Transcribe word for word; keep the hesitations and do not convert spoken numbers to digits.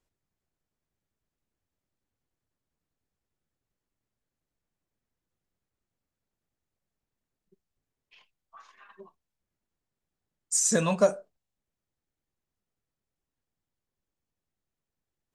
Você nunca.